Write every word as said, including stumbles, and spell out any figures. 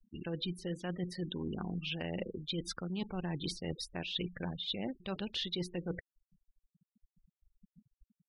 i rodzice zadecydują, że dziecko nie poradzi sobie w starszej klasie, to do trzydziestego